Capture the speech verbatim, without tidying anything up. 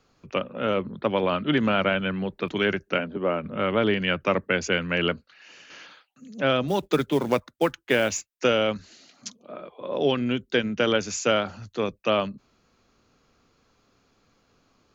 tavallaan ylimääräinen, mutta tuli erittäin hyvään väliin ja tarpeeseen meille. Moottoriturvat podcast on nyt tällaisessa tuota,